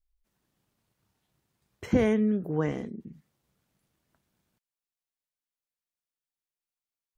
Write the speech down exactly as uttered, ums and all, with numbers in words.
penguin,